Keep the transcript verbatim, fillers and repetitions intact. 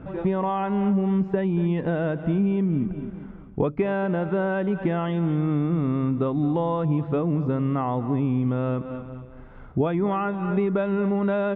ويكفر عنهم سيئاتهم وكان ذلك عند الله فوزا عظيما ويعذب المنافقين